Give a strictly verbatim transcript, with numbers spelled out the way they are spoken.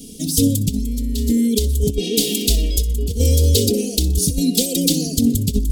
It's so beautiful.